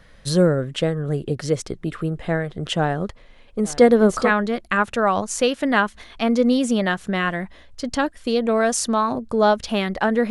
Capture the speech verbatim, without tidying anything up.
reserve generally existed between parent and child, instead of a found it, after all, safe enough and an easy enough matter to tuck Theodora's small, gloved hand under